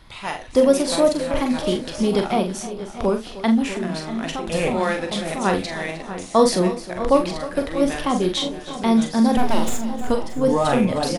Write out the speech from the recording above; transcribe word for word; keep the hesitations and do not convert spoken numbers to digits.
There was a sort of pancake made of eggs, pork, and mushrooms, chopped fine and fried. Also, pork cooked with cabbage, and another dish cooked with turnips.